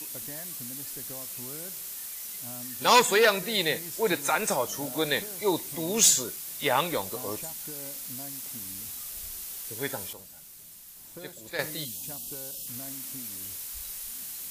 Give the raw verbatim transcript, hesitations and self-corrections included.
然后隋炀帝呢，为了斩草除根呢，又毒死杨勇的儿子，这非常凶残。这古代帝